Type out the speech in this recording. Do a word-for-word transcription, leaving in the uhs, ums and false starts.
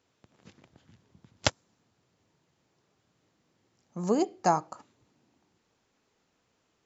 вы так